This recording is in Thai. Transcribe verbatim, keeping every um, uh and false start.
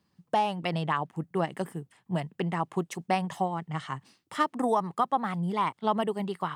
แป้งไปในดาวพุธด้วยก็คือเหมือนเป็นดาวพุธชุบแป้งทอดนะคะภาพรวมก็ประมาณนี้แหละเรามาดูกันดีกว่า